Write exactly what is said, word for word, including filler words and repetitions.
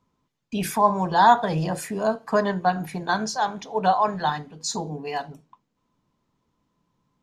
Die Formulare hierfür können beim Finanzamt oder online bezogen werden.